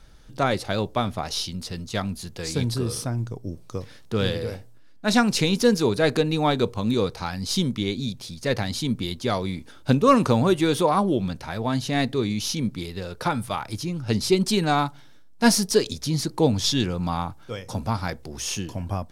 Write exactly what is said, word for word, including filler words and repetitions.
代才有办法形成这样子的一个，甚至三个五个。 对, 对, 对。那像前一阵子我在跟另外一个朋友谈性别议题，在谈性别教育，很多人可能会觉得说啊，我们台湾现在对于性别的看法已经很先进啦、啊，但是这已经是共识了吗？对，恐怕还不是，恐怕